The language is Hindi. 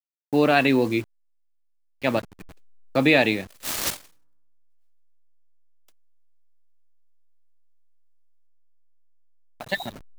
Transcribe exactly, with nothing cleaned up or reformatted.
फोर आ रही होगी, क्या बात है, कभी आ रही है? अच्छा